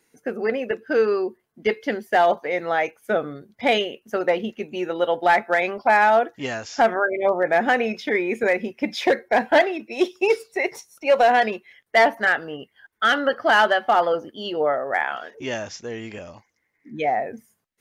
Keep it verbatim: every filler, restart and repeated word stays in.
because Winnie the Pooh dipped himself in like some paint so that he could be the little black rain cloud. Yes. Hovering over the honey tree so that he could trick the honeybees to steal the honey. That's not me. I'm the cloud that follows Eeyore around. Yes, there you go. Yes.